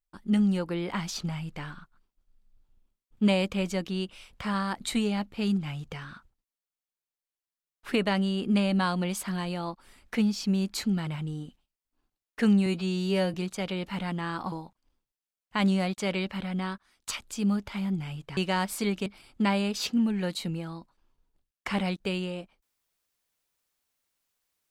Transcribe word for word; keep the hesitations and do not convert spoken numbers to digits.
능욕을 아시나이다. 내 대적이 다 주의 앞에 있나이다. 회방이 내 마음을 상하여 근심이 충만하니 긍휼히 여길 자를 바라나어 안위할 자를 바라나 찾지 못하였나이다. 네가 쓸개 나의 식물로 주며 갈할 때에